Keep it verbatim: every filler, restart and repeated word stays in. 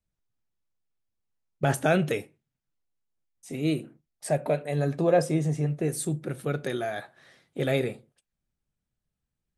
Bastante, sí. O sea, cua- en la altura sí se siente súper fuerte la, el aire.